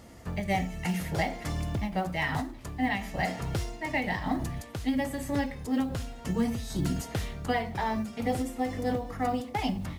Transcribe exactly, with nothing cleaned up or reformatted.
and then I flip and go down, and then I flip and I go down, and it does this like little with heat, but um, it does this like little curly thing.